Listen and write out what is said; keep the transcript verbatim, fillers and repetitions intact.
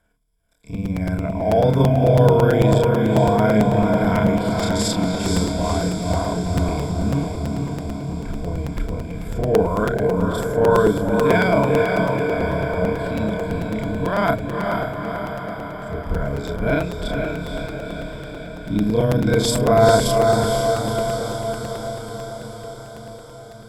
And all the more reason why we nice to see July twenty twenty-four. And as far as we know, he's going to run for president. We learned this last